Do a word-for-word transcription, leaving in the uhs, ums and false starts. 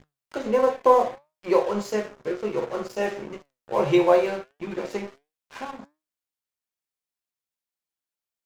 Because you never thought your own self, also your own self, all haywire, you just say, how?